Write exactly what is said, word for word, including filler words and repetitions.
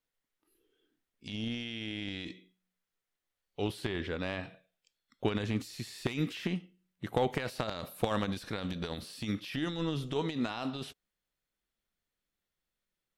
E, ou seja, né, quando a gente se sente, e qual que é essa forma de escravidão? Sentirmos-nos dominados